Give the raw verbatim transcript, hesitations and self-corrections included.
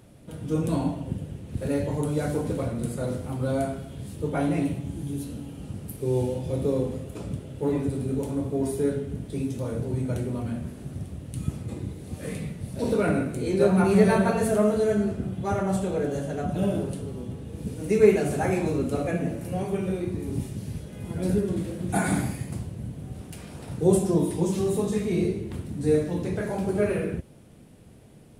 জন্য তাহলে কখনো ইয়া করতে পারেন যে স্যার আমরা তো পাই নাই, তো হয়তো পরবর্তীতে যদি কখনো কোর্সের চেঞ্জ হয় ওই কারিকুলামে করতে পারেন আর কি। এই তো নিজেরা পারলে স্যার অন্যজনের পড়া নষ্ট করে দেয় স্যার, আপনি দিবেই না স্যার, আগেই বলবেন, দরকার নেই। হোস্ট রুলস হোস্ট রুলস হচ্ছে কি যে প্রত্যেকটা কম্পিউটারের